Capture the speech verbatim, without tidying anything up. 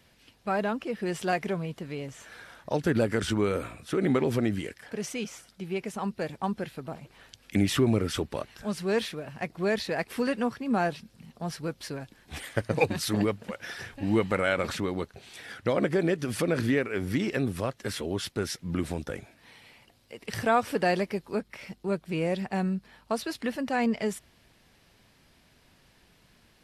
Baie dankie, Goos, lekker om hier te wees. Altyd lekker so, so in die middel van die week. Presies, die week is amper, amper verby. En die somer is op pad. Ons hoor so, ek hoor so, ek voel dit nog nie, maar ons hoop so. ons hoop, hoop regtig so ook. Nou, ek net vinnig weer, wie en wat is Hospice Bloemfontein? Graag verduidelik ek ook, ook weer. Um, Hospice Bloemfontein is